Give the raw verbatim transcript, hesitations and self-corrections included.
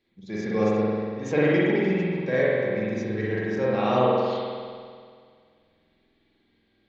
Não sei se você gosta. Eles servem bem comida de boteco também, tem cerveja artesanal.